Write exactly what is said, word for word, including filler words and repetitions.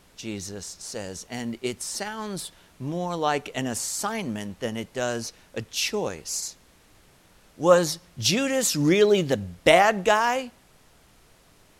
Jesus says. And it sounds more like an assignment than it does a choice. Was Judas really the bad guy?